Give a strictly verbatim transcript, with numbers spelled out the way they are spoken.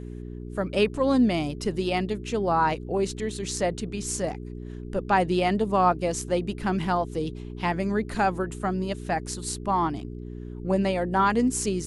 From April and May to the end of July, oysters are said to be sick, but by the end of August they become healthy, having recovered from the effects of spawning. When they are not in season,